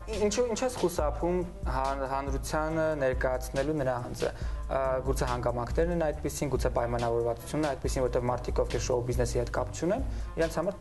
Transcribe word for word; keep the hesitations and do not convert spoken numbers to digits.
Ինչու ինչ ես խուսափում հանրությանը ներկայացնելու նրա հանձը, գուցե հանգամանքներն են այդպեսին, գուցե պայմանավորվածությունն այդպեսին, որտեղ մարդիկ ովքեր շոու բիզնեսի հետ կապ չունեն, իրենց համար